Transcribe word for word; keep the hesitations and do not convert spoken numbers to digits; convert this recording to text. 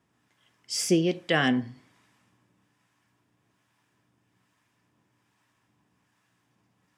See it done.